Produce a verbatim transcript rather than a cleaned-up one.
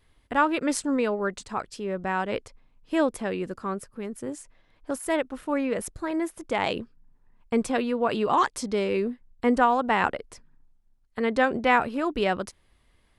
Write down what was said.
But I'll get Mister Millward to talk to you about it. He'll tell you the consequences. He'll set it before you as plain as the day, and tell you what you ought to do, and all about it. And I don't doubt he'll be able to